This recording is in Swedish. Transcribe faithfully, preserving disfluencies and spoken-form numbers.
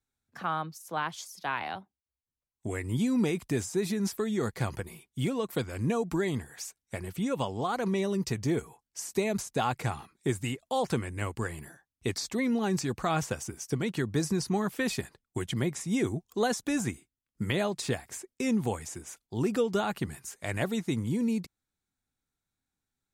com slash style. When you make decisions for your company, you look for the no-brainers. And if you have a lot of mailing to do, Stamps dot com is the ultimate no-brainer. It streamlines your processes to make your business more efficient, which makes you less busy. Mail checks, invoices, legal documents, and everything you need.